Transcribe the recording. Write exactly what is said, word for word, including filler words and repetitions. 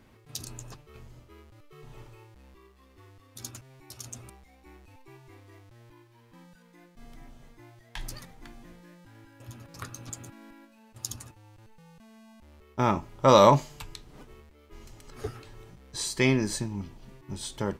Oh, hello. Staying in the same. Let's start